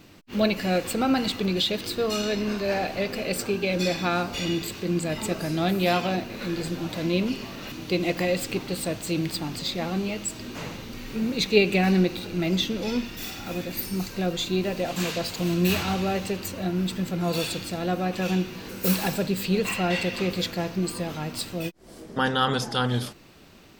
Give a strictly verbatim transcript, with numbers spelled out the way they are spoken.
Monika Zimmermann, ich bin die Geschäftsführerin der L K S G GmbH und bin seit circa neun Jahren in diesem Unternehmen. Den L K S gibt es seit siebenundzwanzig Jahren jetzt. Ich gehe gerne mit Menschen um, aber das macht, glaube ich, jeder, der auch in der Gastronomie arbeitet. Ich bin von Haus aus Sozialarbeiterin und einfach die Vielfalt der Tätigkeiten ist sehr reizvoll. Mein Name ist Daniel